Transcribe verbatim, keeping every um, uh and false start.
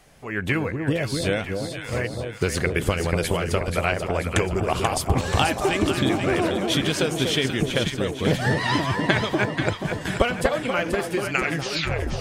what you're doing. We yes. Yeah. Right. This is going to be funny when this winds up that I have to like go to the hospital. I have things to do later. She just has to shave your chest real quick. But I'm telling you, my list is nice.